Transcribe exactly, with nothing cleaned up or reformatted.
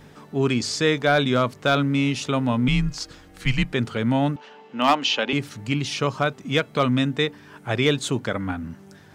Uri Segal, Yoav Talmi, Shlomo Mintz, Philippe Entremont, Noam Sharif, Gil Shohat y actualmente Ariel Zuckerman.